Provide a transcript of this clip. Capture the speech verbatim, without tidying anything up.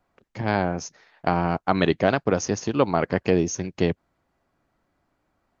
marcas ah, americanas, por así decirlo, marcas que dicen que